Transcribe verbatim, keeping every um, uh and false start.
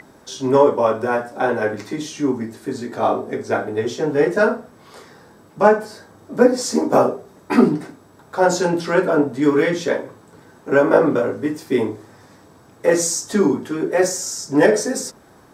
Know about that, and I will teach you with physical examination later. But very simple. Concentrate on duration. Remember, between S two to S nexus,